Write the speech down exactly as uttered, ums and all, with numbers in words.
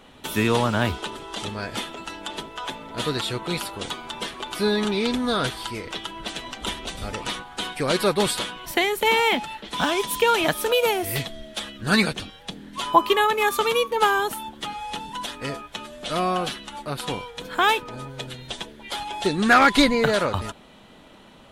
必要はない。お前、後で職員室来い。次の日。あれ、今日あいつはどうした？先生、あいつ今日休みです。え、何があった？沖縄に遊びに行ってます。え、あー、あ、そう。はい。ってなわけねえだろうね。